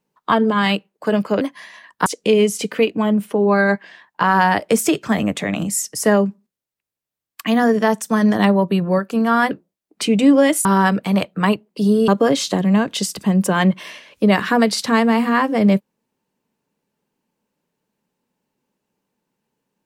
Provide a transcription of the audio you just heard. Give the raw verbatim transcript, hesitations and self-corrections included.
on my quote unquote uh, is to create one for uh, estate planning attorneys. So I know that that's one that I will be working on. To-do list, um, and it might be published. I don't know. It just depends on, you know, how much time I have and if